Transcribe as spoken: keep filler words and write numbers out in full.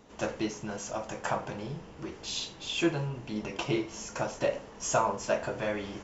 the business of the company which shouldn't be the case cause that sounds like a very